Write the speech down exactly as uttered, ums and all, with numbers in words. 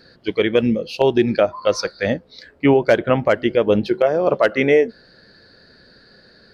जो करीबन सौ दिन का कह सकते हैं कि वो कार्यक्रम पार्टी का बन चुका है और पार्टी ने